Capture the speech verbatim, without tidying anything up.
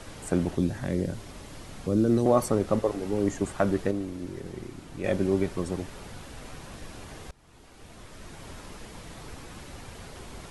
سلب كل حاجة، ولا ان هو اصلا يكبر الموضوع ويشوف حد تاني يقابل وجهة نظره.